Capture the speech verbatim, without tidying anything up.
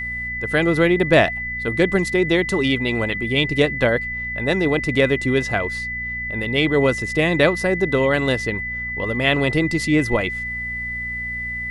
The friend was ready to bet, so Gudbrand stayed there till evening when it began to get dark, and then they went together to his house. And the neighbor was to stand outside the door and listen, while the man went in to see his wife.